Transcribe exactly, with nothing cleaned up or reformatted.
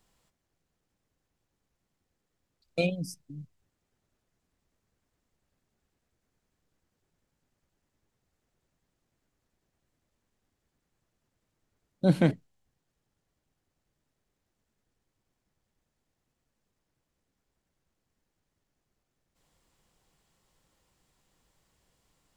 Sim, sim.